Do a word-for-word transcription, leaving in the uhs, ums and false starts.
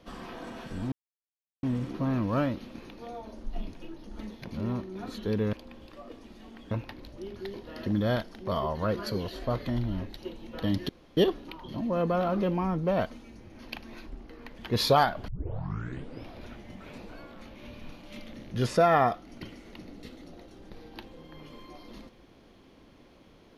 He's playing right. Yeah, stay there. Give me that. Oh, right to his fucking hand. Thank you. Don't worry about it. I'll get mine back. Good shot. Just out.